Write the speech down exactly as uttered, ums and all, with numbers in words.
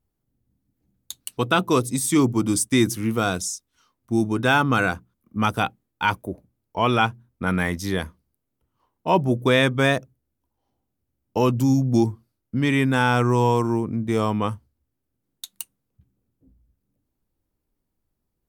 Port Harcourt, isi obodo steeti Rivers, bụ obodo a maara maka akụ ọla na Naịjirịa. Ọ bụkwa ebe ọdụ ụgbọ mmiri na-arụ ọrụ ndị ọma.